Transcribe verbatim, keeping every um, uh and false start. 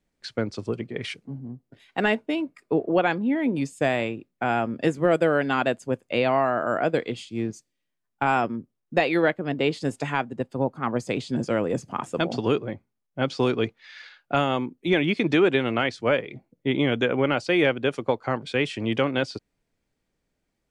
expense of litigation. Mm-hmm. And I think what I'm hearing you say um, is whether or not it's with A R or other issues, um, that your recommendation is to have the difficult conversation as early as possible. Absolutely. Absolutely. Um, you know, you can do it in a nice way. You know, when I say you have a difficult conversation, you don't necessarily